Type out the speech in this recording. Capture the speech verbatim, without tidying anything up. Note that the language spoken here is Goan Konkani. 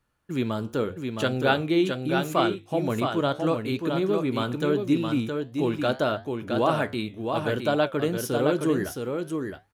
विमानतळ चंगांगेई इंफाल हो मणिपुरांतलो एकमेव विमानतळ दिल्ली, कोलकाता, गुवाहाटी, अगरतला कडेन सरळ जोडला.